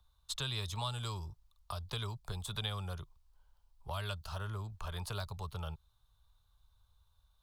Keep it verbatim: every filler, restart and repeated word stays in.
Still యజమానులు అద్దెలు పెంచుతూనే ఉన్నారు. వాళ్ళ ధరలు భరించలేకపోతున్నాను.